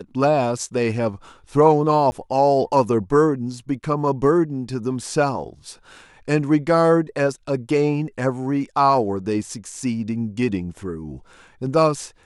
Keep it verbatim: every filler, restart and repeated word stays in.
At last they have thrown off all other burdens, become a burden to themselves, and regard as a gain every hour they succeed in getting through. And thus